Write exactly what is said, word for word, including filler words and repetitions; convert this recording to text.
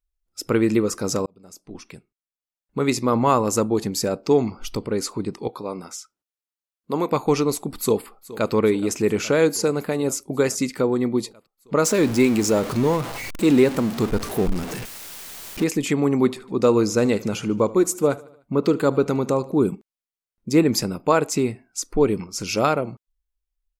Справедливо сказал об нас Пушкин. Мы весьма мало заботимся о том, что происходит около нас. Но мы похожи на скупцов, которые, если решаются, наконец, угостить кого-нибудь, бросают деньги за окно и летом топят комнаты. Если чему-нибудь удалось занять наше любопытство, мы только об этом и толкуем. Делимся на партии, спорим с жаром.